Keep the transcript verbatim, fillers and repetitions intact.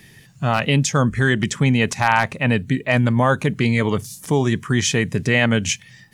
uh, interim period between the attack and it be, and the market being able to fully appreciate the damage,